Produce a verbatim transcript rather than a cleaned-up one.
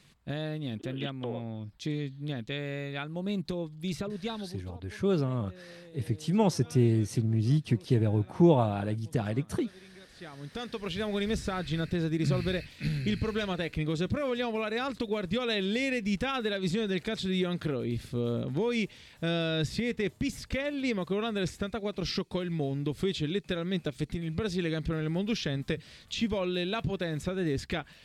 Eh, niente, andiamo. Niente, al momento vi salutiamo. Ce genre de choses, hein. Effectivement, c'était, c'est une musique qui avait recours à la guitare électrique. Intanto procediamo con i messaggi in attesa di risolvere il problema tecnico. Se proprio vogliamo volare alto, Guardiola è l'eredità della visione del calcio di Johan Cruyff. Voi uh, siete Pischelli, ma quell'Olanda del settantaquattro scioccò il mondo, fece letteralmente a fettini il Brasile campione del mondo uscente, ci volle la potenza tedesca